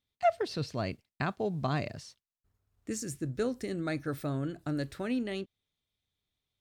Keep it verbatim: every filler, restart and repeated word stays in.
ever so slight Apple bias. This is the built-in microphone on the twenty nineteen